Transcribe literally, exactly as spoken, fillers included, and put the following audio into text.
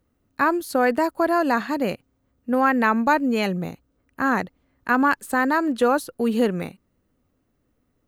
ᱟᱢ ᱥᱚᱭᱫᱟ ᱠᱚᱨᱟᱣ ᱞᱟᱦᱟᱨᱮ ᱱᱚᱶᱟ ᱱᱟᱢᱵᱟᱨ ᱧᱮᱞ ᱢᱮ ᱟᱨ ᱟᱢᱟᱜ ᱥᱟᱱᱟᱢ ᱡᱚᱥ ᱩᱭᱦᱟᱹᱨ ᱢᱮ ᱾